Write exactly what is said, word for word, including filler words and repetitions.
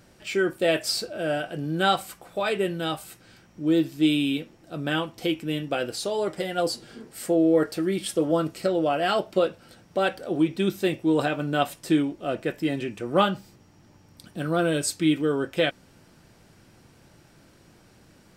Not sure if that's uh, enough, quite enough with the amount taken in by the solar panels for to reach the one kilowatt output, but we do think we'll have enough to uh, get the engine to run and run at a speed where we're capturing